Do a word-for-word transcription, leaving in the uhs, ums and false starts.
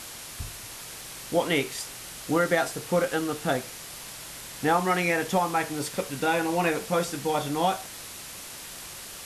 What next? We're about to put it in the pig. Now I'm running out of time making this clip today and I want to have it posted by tonight.